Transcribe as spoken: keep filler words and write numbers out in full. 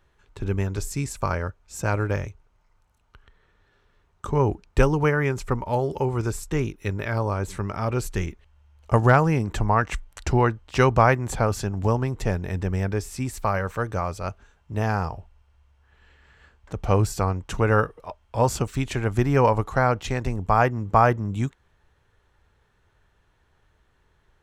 to demand a ceasefire Saturday. Quote, Delawareans from all over the state and allies from out of state are rallying to march toward Joe Biden's house in Wilmington and demand a ceasefire for Gaza now. The post on Twitter also featured a video of a crowd chanting Biden, Biden, you